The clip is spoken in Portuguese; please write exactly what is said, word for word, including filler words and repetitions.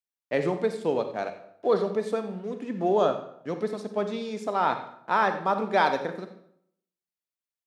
é João Pessoa, cara. Pô, João Pessoa é muito de boa. João Pessoa você pode ir, sei lá, ah, de madrugada, quero fazer...